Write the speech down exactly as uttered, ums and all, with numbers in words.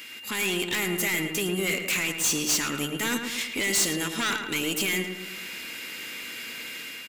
欢迎按赞、订阅、开启小铃铛。愿神的话每一天